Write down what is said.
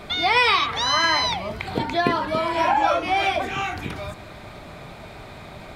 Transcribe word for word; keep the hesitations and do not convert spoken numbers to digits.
Yeah! Alright. Good job, Logan. Logan.